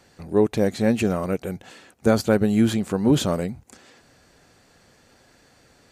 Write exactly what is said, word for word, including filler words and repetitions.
Rotax engine on it, and that's what I've been using for moose hunting.